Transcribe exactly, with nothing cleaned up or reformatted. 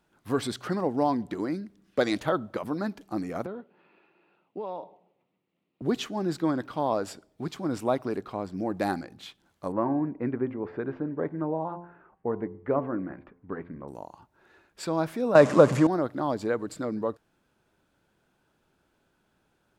versus criminal wrongdoing by the entire government on the other, well, which one is going to cause, which one is likely to cause more damage? A lone individual citizen breaking the law or the government breaking the law? So I feel like, look, if you want to acknowledge that Edward Snowden broke